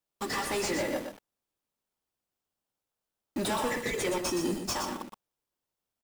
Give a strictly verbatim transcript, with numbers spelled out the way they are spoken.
喝咖啡之类的。你觉得会对这些东西影响吗？